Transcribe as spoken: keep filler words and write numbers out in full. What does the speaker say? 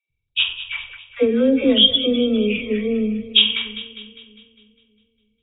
Theluthi ya pili ni ishirini.